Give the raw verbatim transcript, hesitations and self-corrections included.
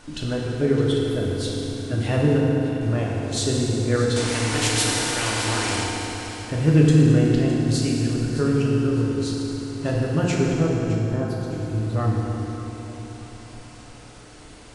to make a vigorous defense than having a man sitting garrisoned ambitious of the crown line, had hitherto maintained the siege with courage and abilities, and had much retarded the advances of his army.